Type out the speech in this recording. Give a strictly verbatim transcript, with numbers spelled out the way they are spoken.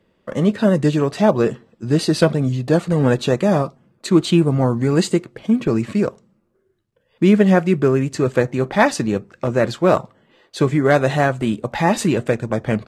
For any kind of digital tablet, this is something you definitely want to check out to achieve a more realistic painterly feel. We even have the ability to affect the opacity of, of that as well. So if you rather have the opacity affected by pen